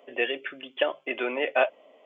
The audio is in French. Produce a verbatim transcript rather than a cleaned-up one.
des Républicains est donné à